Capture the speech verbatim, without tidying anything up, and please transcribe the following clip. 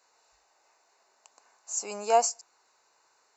свинья степа